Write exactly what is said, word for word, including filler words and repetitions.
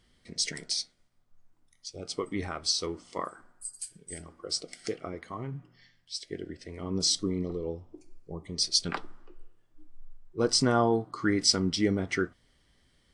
constraints. So that's what we have so far. Again, I'll press the fit icon just to get everything on the screen a little more consistent. Let's now create some geometric